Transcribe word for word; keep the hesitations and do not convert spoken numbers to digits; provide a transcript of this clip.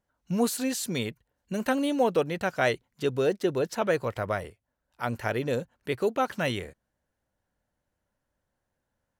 मुस्रि स्मिथ, नोंथांनि मददनि थाखाय जोबोद-जोबोद साबायखर थाबाय। आं थारैनो बेखौ बाख्नायो!